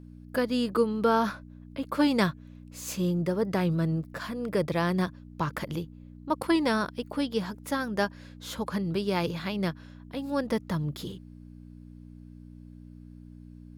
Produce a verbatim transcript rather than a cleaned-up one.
ꯀꯔꯤꯒꯨꯝꯕ ꯑꯩꯈꯣꯏꯅ ꯁꯦꯡꯗꯕ ꯗꯥꯏꯃꯟ ꯈꯟꯒꯗ꯭ꯔꯥꯅ ꯄꯥꯈꯠꯂꯤ꯫ ꯃꯈꯣꯏꯅ ꯑꯩꯈꯣꯏꯒꯤ ꯍꯛꯆꯥꯡꯗ ꯁꯣꯛꯍꯟꯕ ꯌꯥꯏ ꯍꯥꯏꯅ ꯑꯩꯉꯣꯟꯗ ꯇꯝꯈꯤ꯫